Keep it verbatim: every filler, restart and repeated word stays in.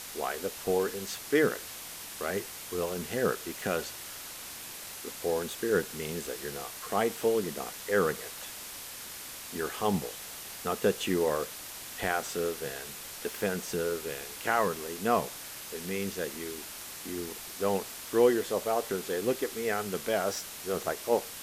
why the poor in spirit, right, will inherit, because the poor in spirit means that you're not prideful, you're not arrogant, you're humble. Not that you are passive and defensive and cowardly. No, it means that you you don't throw yourself out there and say, look at me, I'm the best. You know, it's like, oh,